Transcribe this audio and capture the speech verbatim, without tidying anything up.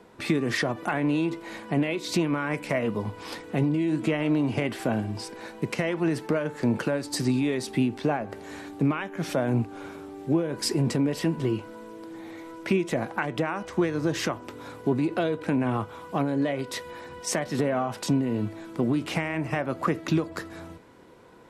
computer shop, I need an H D M I cable and new gaming headphones. The cable is broken close to the U S B plug. The microphone works intermittently. Peter, I doubt whether the shop will be open now on a late Saturday afternoon, but we can have a quick look